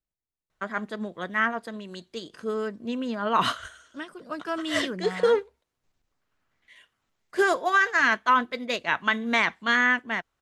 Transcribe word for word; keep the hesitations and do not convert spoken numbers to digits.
เราทำจมูกแล้วหน้าเราจะมีมิติขึ้นนี่มีแล้วเหรอ ไม่คุณอ้วนก็มีอยู่ ก็นะคือคืออ้วนอ่ะตอนเป็นเด็กอ่ะมันแมบมากแมบ